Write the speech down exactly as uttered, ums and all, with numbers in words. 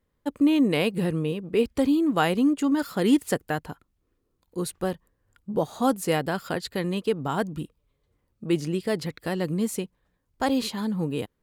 اپنے نئے گھر میں بہترین وائرنگ جو میں خرید سکتا تھا اس پر بہت زیادہ خرچ کرنے کے بعد بھی بجلی کا جھٹکا لگنے سے پریشان ہو گیا۔